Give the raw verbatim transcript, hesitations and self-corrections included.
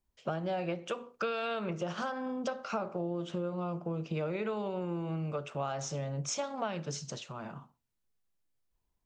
만약에 조금 이제 한적하고 조용하고 이렇게 여유로운 거 좋아하시면 치앙마이도 진짜 좋아요.